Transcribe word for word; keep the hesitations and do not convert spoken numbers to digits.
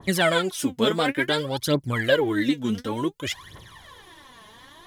कांय जाणांक सुपरमार्केटांत वचप म्हणल्यार व्हडली गुंतवणूक कशी.